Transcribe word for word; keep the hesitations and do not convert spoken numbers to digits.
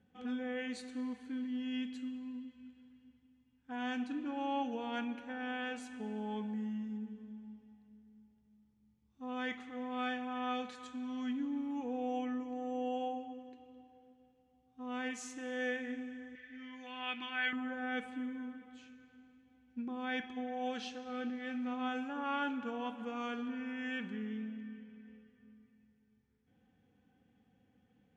place to flee to, and no one cares for me. I cry out to you, O Lord. I say, you are my refuge, my portion in the land of the living.